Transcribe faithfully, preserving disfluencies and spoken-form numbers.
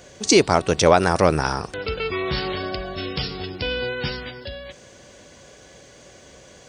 जी भारतो जवाना रोना